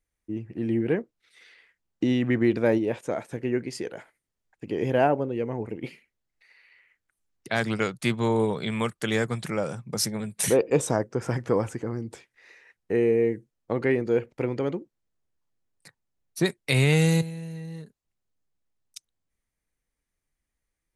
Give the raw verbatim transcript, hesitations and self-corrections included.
y, y libre y vivir de ahí hasta, hasta que yo quisiera. Hasta que dijera, ah, bueno, ya me aburrí. Ah, claro, tipo inmortalidad controlada, básicamente. Eh, Exacto, exacto, básicamente. Eh, ok, entonces pregúntame tú. Sí, eh,